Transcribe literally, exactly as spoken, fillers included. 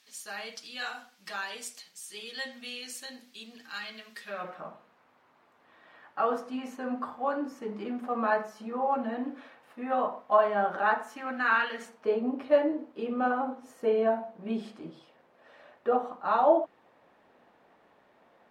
seid ihr Geist, Seelenwesen in einem Körper. Aus diesem Grund sind Informationen für euer rationales Denken immer sehr wichtig. Doch auch